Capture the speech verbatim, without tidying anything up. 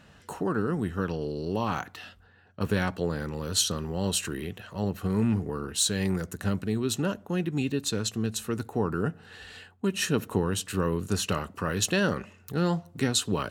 quarter, we heard a lot of Apple analysts on Wall Street, all of whom were saying that the company was not going to meet its estimates for the quarter, which, of course, drove the stock price down. Well, guess what?